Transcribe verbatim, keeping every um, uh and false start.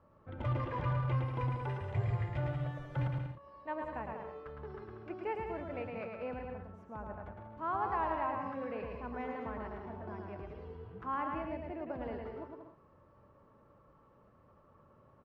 നമസ്കാരം. വിക്ടേഴ്സ് സ്കൂളിലേക്ക് ഏവർക്കും സ്വാഗതം. ഭാവതാള രാഗങ്ങളുടെ സമ്മേളനമാണ് ഭരതനാട്യം. ഭാരതീയ നൃത്തരൂപങ്ങളിൽ